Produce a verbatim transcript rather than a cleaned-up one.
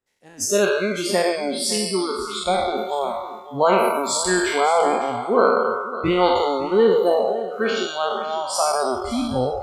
Instead of you just having a singular perspective on life and spirituality and work, being able to live that Christian life alongside other people,